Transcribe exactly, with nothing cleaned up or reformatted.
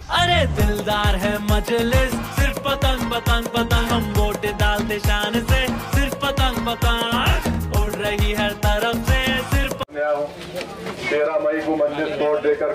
अरे दिलदार है मजलिस, सिर्फ पतंग पतंग पतंग, हम वोट डालते शान से, सिर्फ पतंग पतंग उड़ रही हर तरफ से, सिर्फ तेरह मई को मजलिस वोट देकर